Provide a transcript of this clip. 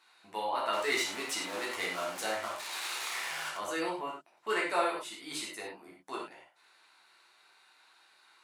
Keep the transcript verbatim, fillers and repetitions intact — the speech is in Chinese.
无啊，到底是要尽了要摕嘛，毋知吼。哦，所以讲佛佛的教育是以实践为本的。